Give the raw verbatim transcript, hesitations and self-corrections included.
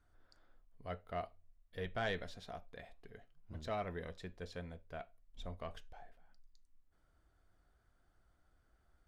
vaikka ei päivässä saa tehtyä, hmm. mutta sä arvioit sitten sen, että se on kaksi päivää.